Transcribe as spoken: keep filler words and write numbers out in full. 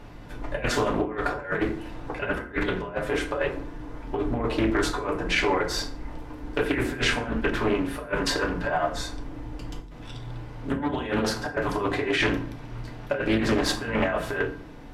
Excellent water clarity and a very good blackfish bite, with more keepers caught than shorts. A few fish went between five and seven pounds. Normally in this type of location, I'd be using a spinning outfit